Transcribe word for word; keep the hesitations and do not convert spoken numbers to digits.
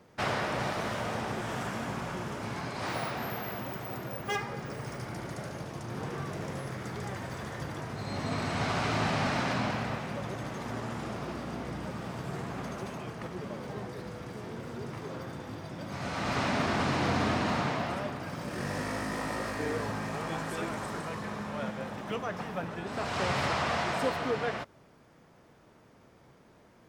Comme à qui il va me faire ça. Sauf que mec.